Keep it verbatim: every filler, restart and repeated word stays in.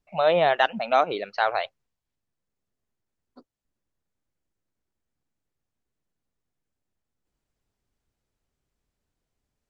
mới đánh bạn đó thì làm sao thầy?